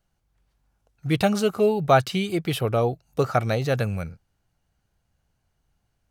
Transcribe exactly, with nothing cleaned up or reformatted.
बिथांजोखौ बाथि एपिस'डआव बोखारनाय जादोंमोन।